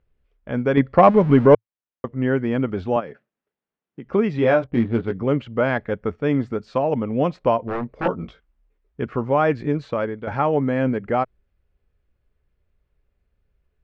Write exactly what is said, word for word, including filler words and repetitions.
and that he probably wrote near the end of his life. Ecclesiastes is a glimpse back at the things that Solomon once thought were important. It provides insight into how a man that got